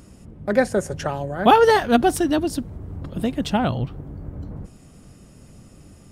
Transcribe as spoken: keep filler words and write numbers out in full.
I guess that's a child, right? Why was that? I must say that was, a, I think, a child.